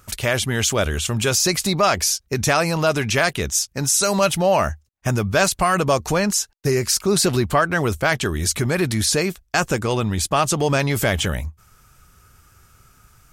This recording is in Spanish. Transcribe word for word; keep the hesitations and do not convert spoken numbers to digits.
Cashmere sweaters from just sixty bucks, Italian leather jackets, and so much more. And the best part about Quince, they exclusively partner with factories committed to safe, ethical, and responsible manufacturing.